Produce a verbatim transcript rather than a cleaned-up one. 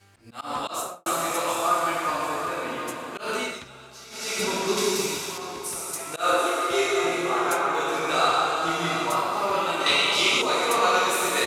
ನಾವು